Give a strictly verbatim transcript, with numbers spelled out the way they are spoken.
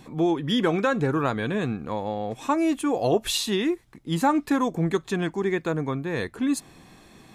뭐 미 명단대로라면은 어, 황의조 없이 이 상태로 공격진을 꾸리겠다는 건데 클리스